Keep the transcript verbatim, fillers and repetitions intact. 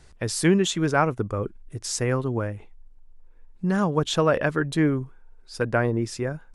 As soon as she was out of the boat, it sailed away. "Now what shall I ever do?" said Dionysia.